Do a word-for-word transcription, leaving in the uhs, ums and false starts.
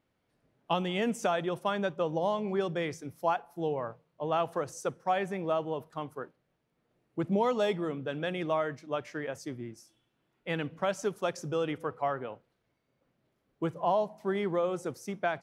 On the inside, you'll find that the long wheelbase and flat floor allow for a surprising level of comfort, with more legroom than many large luxury S U Vs, and impressive flexibility for cargo. With all three rows of seatback